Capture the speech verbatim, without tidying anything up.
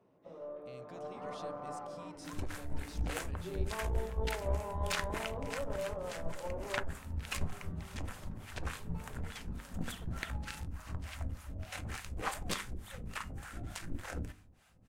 And good leadership is key to effective strategy.